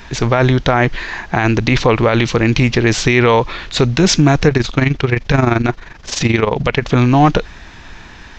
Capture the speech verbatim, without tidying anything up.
is a value type, and the default value for integer is zero. So this method is going to return zero, but it will not